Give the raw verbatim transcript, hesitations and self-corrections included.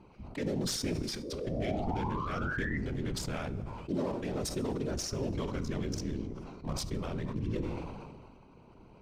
Queremos ser esse sofrimento complementar um período aniversário, não apenas pela obrigação de ocasião exílio, mas pela alegria.